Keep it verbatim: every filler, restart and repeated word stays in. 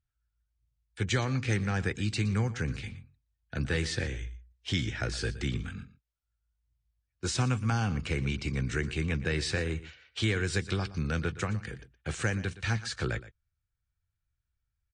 For John came neither eating nor drinking, and they say, he has a demon. The Son of Man came eating and drinking, and they say, here is a glutton and a drunkard, a friend of tax collectors.